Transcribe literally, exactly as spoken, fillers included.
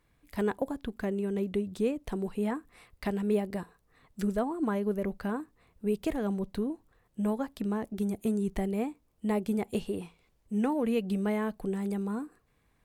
kana ũgatukanio na indo ingĩ ta mũhĩa kana mĩanga. Thutha wa maĩ gũtherũka, wĩkĩraga mũtu na ũgakima nginya ĩnyitane na nginya ĩhĩe. No ũrĩe ngima yaku na nyama,